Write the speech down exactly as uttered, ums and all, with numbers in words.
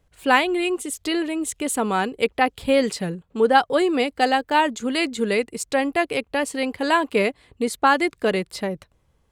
Flying rings still rings के समान एकटा खेल छल मुदा ओहिमे कलाकार झुलैत झुलैत स्टंटक एकटा शृंखलाकेँ निष्पादित करैत छथि।